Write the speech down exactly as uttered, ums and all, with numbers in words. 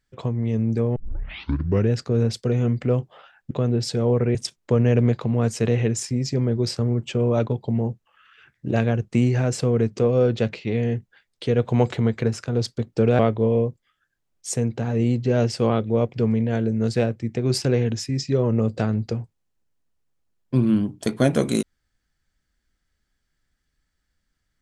Recomiendo varias cosas, por ejemplo, cuando estoy aburrido, ponerme como a hacer ejercicio, me gusta mucho, hago como lagartijas sobre todo, ya que quiero como que me crezcan los pectorales, hago sentadillas o hago abdominales, no sé, ¿a ti te gusta el ejercicio o no tanto? Mm, te cuento que